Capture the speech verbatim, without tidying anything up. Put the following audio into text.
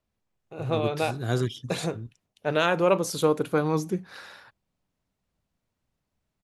انا هو كنت انا هذا الشخص. انا قاعد ورا بس شاطر، فاهم قصدي؟